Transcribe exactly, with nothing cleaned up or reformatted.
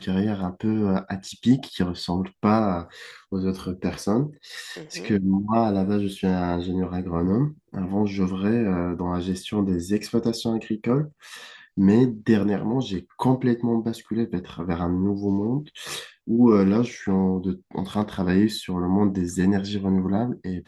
carrière un peu euh, atypique qui ressemble pas aux autres personnes. Parce que Mhm. moi, à la base, je suis un ingénieur agronome. Avant, j'œuvrais euh, dans la gestion des exploitations agricoles. Mais dernièrement, j'ai complètement basculé vers, vers un nouveau monde où euh, là, je suis en, de- en train de travailler sur le monde des énergies renouvelables et